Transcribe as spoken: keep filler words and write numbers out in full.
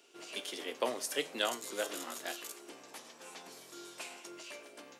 et qu'il répond aux strictes normes gouvernementales.